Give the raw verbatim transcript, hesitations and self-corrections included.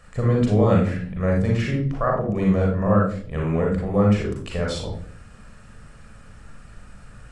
come into lunch, and I think she probably met Mark and went to lunch at the castle.